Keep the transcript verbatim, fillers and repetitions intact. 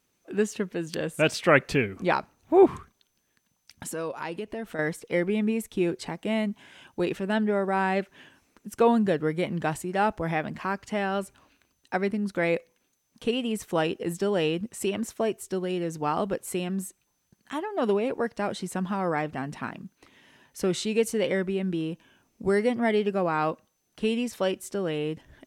This trip is just... That's strike two. Yeah. Whew. So I get there first. Airbnb is cute. Check in. Wait for them to arrive. It's going good. We're getting gussied up. We're having cocktails. Everything's great. Katie's flight is delayed. Sam's flight's delayed as well. But Sam's... I don't know. The way it worked out, she somehow arrived on time. So she gets to the Airbnb. We're getting ready to go out. Katie's flight's delayed.